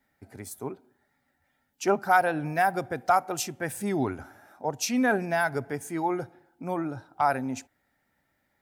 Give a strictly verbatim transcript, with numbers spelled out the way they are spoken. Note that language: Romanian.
Hristul, cel care îl neagă pe Tatăl și pe Fiul. Oricine îl neagă pe Fiul, nu-l are nici